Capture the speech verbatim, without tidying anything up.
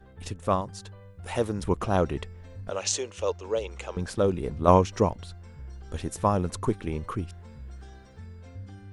It advanced, the heavens were clouded, and I soon felt the rain coming slowly in large drops, but its violence quickly increased.